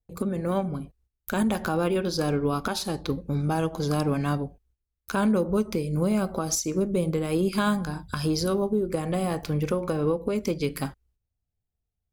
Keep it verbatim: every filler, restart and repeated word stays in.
ikumi n'omwe kandi akaba ari orujwaro rwa kashatu omu barikuzarwa nabo. Kandi Obote niwe yakwasibwe ebendera y'ihanga aha izooba obu Uganda yatungire obugabe bw'okwetegyeka.